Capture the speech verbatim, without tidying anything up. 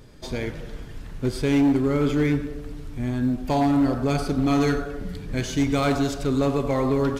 Saved. Let's sing the Rosary and follow our Blessed Mother as she guides us to love of our Lord